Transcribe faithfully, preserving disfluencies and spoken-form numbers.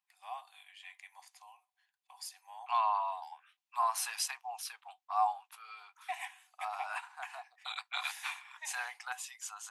Là, euh, j'ai Game of Thrones, forcément. Oh, non, c'est c'est bon, c'est bon. Ah, on peut. euh, c'est un classique, ça.